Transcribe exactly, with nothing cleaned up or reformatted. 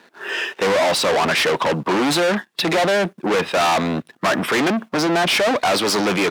They were also on a show called Bruiser together with um, Martin Freeman was in that show, as was Olivia